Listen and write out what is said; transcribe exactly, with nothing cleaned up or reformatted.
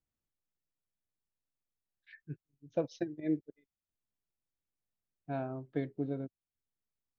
सबसे मेन तो ये- हाँ पेट पूजा तो